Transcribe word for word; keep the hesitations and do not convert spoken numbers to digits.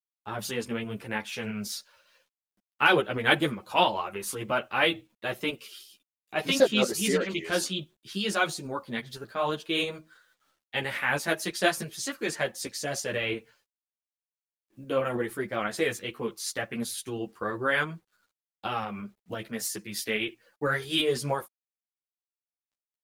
obviously has New England connections. I would, I mean, I'd give him a call, obviously, but I, I think, I think he he's, he's because he, he is obviously more connected to the college game and has had success, and specifically has had success at a, don't everybody freak out when I say this, a quote, stepping stool program, um, like Mississippi State, where he is more